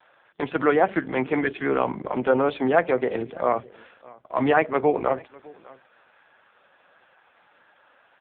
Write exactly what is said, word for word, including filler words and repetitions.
jamen, så blev jeg fyldt med en kæmpe tvivl om, om der er noget, som jeg gjorde galt, og om jeg ikke var god nok.